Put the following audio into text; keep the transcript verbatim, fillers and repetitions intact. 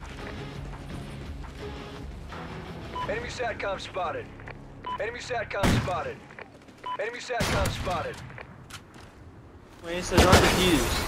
Enemy SATCOM spotted. Enemy SATCOM spotted. Enemy SATCOM spotted. Wait, it says on defused.